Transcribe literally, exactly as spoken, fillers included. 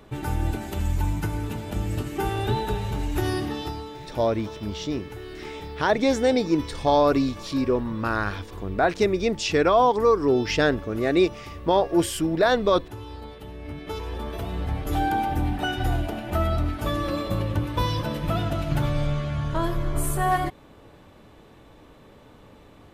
تاریک میشیم. هرگز نمیگیم تاریکی رو محو کن، بلکه میگیم چراغ رو روشن کن. یعنی ما اصولاً با